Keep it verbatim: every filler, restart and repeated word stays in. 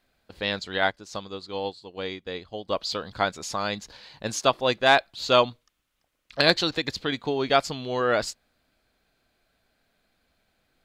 the fans react to some of those goals, the way they hold up certain kinds of signs and stuff like that. So I actually think it's pretty cool. We got some more uh,